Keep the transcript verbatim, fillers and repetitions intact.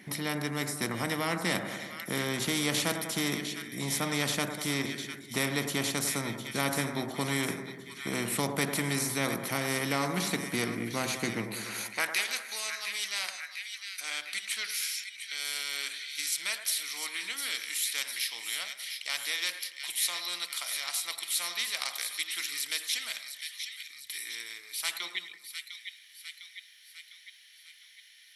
Nitelendirmek isterim. Hani vardı ya e, şey yaşat ki insanı yaşat ki devlet yaşasın. Zaten bu konuyu e, sohbetimizde ele almıştık bir başka gün. Yani devlet bu anlamıyla e, bir tür e, hizmet rolünü mü üstlenmiş oluyor? Yani devlet kutsallığını aslında kutsal değil de bir tür hizmetçi mi? E, sanki o gün